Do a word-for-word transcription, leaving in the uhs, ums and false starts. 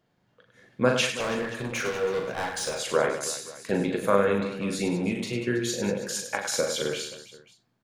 Much finer control of access rights can be defined using mutators and accessors.